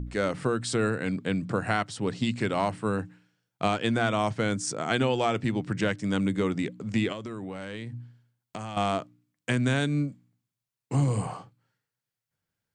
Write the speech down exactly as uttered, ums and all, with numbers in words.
uh, Ferkser and and perhaps what he could offer uh, in that offense. I know a lot of people projecting them to go to the the other way, uh, and then oh,